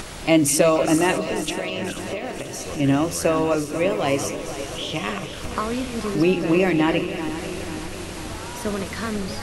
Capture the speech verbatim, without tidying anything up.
And so, and that was a trained therapist, you know, so I realized, yeah, we, we are not... So when it comes